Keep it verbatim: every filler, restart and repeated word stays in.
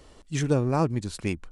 You should have allowed me to sleep.